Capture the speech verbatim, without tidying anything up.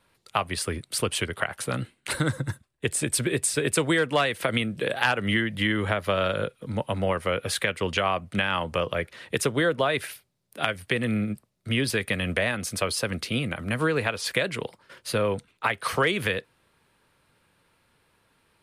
obviously slips through the cracks then. It's it's it's it's a weird life. I mean, Adam, you you have a, a more of a, a scheduled job now, but like it's a weird life. I've been in music and in bands since I was seventeen. I've never really had a schedule, so I crave it.